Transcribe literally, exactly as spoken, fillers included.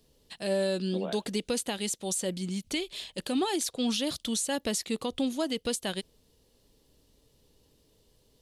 Euh, ouais. Donc des postes à responsabilité. Comment est-ce qu'on gère tout ça? Parce que quand on voit des postes à responsabilité,